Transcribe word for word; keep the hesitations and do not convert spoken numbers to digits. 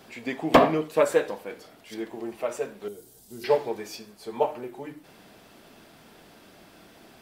tu découvres une autre facette en fait. Tu découvres une facette de, de gens qui ont décidé de se mordre les couilles